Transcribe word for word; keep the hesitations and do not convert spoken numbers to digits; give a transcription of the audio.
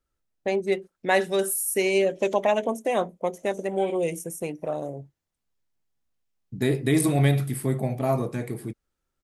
Entendi. Mas você foi comprado há quanto tempo? Quanto tempo demorou esse, assim, pra... De- desde o momento que foi comprado até que eu fui.